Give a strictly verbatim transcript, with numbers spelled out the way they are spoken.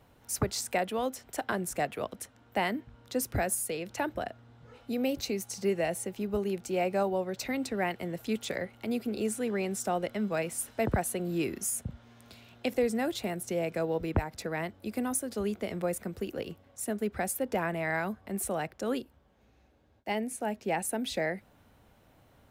Switch scheduled to unscheduled. Then, just press Save Template. You may choose to do this if you believe Diego will return to rent in the future, and you can easily reinstall the invoice by pressing Use. If there's no chance Diego will be back to rent, you can also delete the invoice completely. Simply press the down arrow and select Delete. Then select Yes, I'm sure,